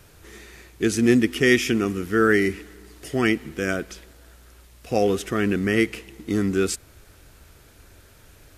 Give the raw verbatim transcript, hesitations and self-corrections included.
is an indication of the very point that Paul is trying to make in this